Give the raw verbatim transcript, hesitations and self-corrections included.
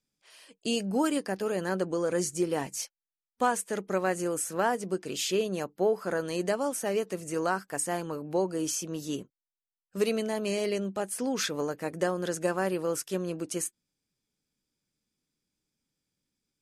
И горе, которое надо было разделять. Пастор проводил свадьбы, крещения, похороны и давал советы в делах, касаемых Бога и семьи. Временами Эллен подслушивала, когда он разговаривал с кем-нибудь из